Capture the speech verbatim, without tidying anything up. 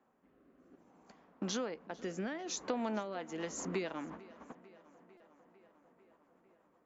джой а ты знаешь что мы наладили с сбером